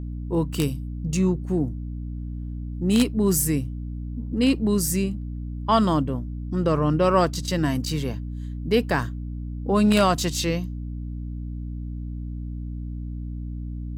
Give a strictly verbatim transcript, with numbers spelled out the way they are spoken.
oke dị ukwuu n'ikpụzi n'ikpụzi ọnọdụ ndọrọ ndọrọ ọchịchị Naịjirịa dịka onye ọchịchị